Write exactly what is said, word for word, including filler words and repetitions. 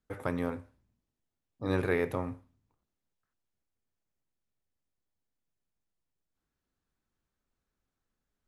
español, en el reggaetón.